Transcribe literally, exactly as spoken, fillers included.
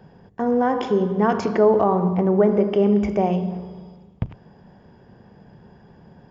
Unlucky not to go on and win the game today.